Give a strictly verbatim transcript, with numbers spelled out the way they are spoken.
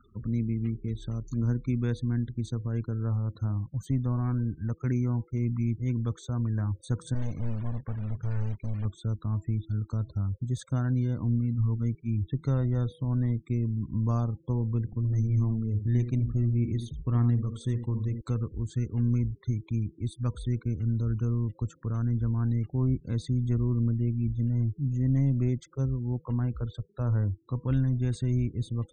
अपनी बीवी के साथ घर की बेसमेंट की सफाई कर रहा था। उसी दौरान लकड़ियों के बीच एक बक्सा मिला। शख्स ने ईंधन पर लिखा है कि बक्सा काफी हल्का था, जिस कारण यह उम्मीद हो गई कि सिक्का या सोने के बार तो बिल्कुल नहीं होंगे, लेकिन फिर भी इस पुराने बक्से को देखकर उसे उम्मीद थी कि इस बक्से के अंदर जरूर कुछ पुराने जमाने कोई ऐसी जरूर मिलेगी जिन्हें जिन्हें बेचकर वो कमाई कर सकता है। कपल ने जैसे ही इस